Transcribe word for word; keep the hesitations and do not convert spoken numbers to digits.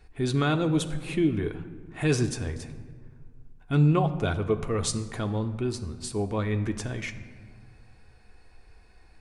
His manner was peculiar, hesitating, and not that of a person come on business or by invitation.